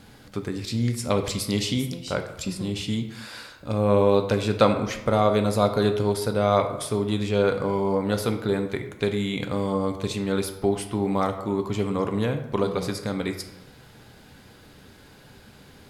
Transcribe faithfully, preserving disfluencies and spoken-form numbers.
to teď říct, ale přísnější, přísnější. tak přísnější. Uh, takže tam už právě na základě toho se dá usoudit, že uh, měl jsem klienty, který, uh, kteří měli spoustu markerů jakože v normě, podle klasické medicíny.